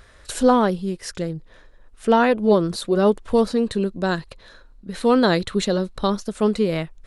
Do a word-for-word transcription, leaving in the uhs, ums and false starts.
"Fly," he exclaimed. "Fly at once, without pausing to look back. Before night we shall have passed the frontier."